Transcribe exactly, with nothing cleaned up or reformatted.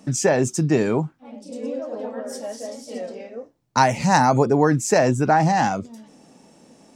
says to do. I do what the word says to do. I have what the word says that I have.